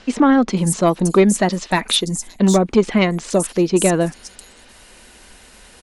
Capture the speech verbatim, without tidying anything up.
He smiled to himself in grim satisfaction and rubbed his hands softly together.